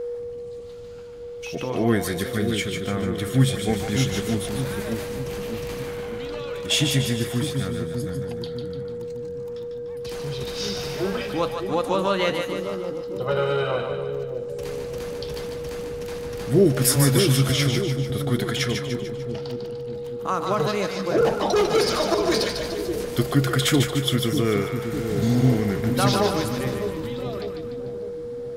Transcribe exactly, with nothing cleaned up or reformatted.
Что? Ой, задефайли что-то там. Диффузить, вон пишет диффуз. Ищите, где диффузить надо, не знаю. Вот, вот, вот, вот, я... Давай, давай, давай. Воу, пацаны, это что за качок? Это какой-то качок. А, гварда рек. Какой быстрый, какой быстрый? Это какой-то качок, что это за... Да, быстрый.